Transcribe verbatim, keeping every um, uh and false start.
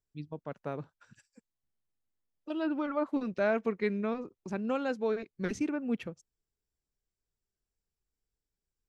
mismo apartado. No las vuelvo a juntar porque no, o sea, no las voy, me sirven mucho.